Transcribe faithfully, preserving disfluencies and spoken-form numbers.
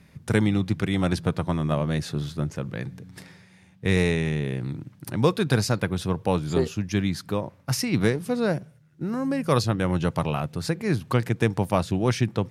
tre minuti prima rispetto a quando andava messo sostanzialmente. E, è molto interessante a questo proposito, sì. Suggerisco. Ah sì, beh, forse non mi ricordo se ne abbiamo già parlato. Sai che qualche tempo fa sul Washington